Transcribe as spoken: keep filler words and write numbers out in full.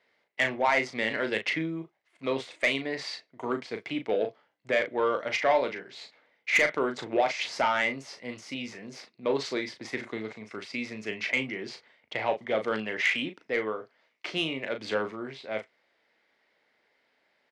and wise men are the two most famous groups of people that were astrologers. Shepherds watched signs and seasons, mostly specifically looking for seasons and changes to help govern their sheep. They were keen observers of